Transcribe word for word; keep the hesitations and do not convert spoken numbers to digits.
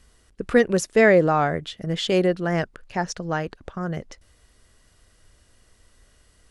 The print was very large, and a shaded lamp cast a light upon it.